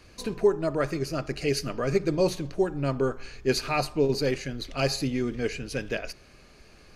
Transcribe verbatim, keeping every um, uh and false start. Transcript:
The most important number, I think, is not the case number. I think the most important number is hospitalizations, I C U admissions, and deaths.